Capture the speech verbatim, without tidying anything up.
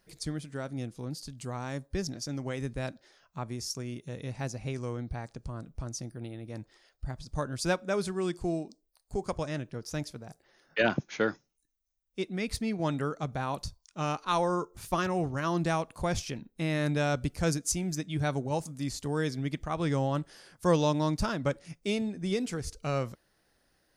Consumers are driving influence to drive business, and the way that that obviously it has a halo impact upon upon Synchrony, and again, perhaps the partner. So that that was a really cool cool couple of anecdotes. Thanks for that. Yeah, sure. It makes me wonder about uh, our final round out question, and uh, because it seems that you have a wealth of these stories, and we could probably go on for a long, long time. But in the interest of